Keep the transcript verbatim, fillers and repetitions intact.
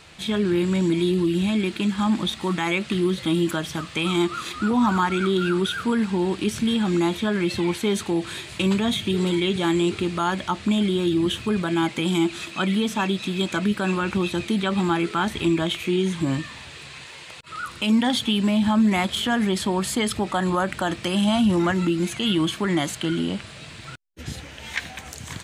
Special वे में मिली हुई हैं, लेकिन हम उसको डायरेक्ट यूज़ नहीं कर सकते हैं। वो हमारे लिए यूज़फुल हो, इसलिए हम नेचुरल रिसोर्सेज को इंडस्ट्री में ले जाने के बाद अपने लिए यूज़फुल बनाते हैं। और ये सारी चीज़ें तभी कन्वर्ट हो सकती जब हमारे पास इंडस्ट्रीज़ हों। इंडस्ट्री में हम नेचुरल रिसोर्सेज को कन्वर्ट करते हैं ह्यूमन बींग्स के यूज़फुलनेस के लिए।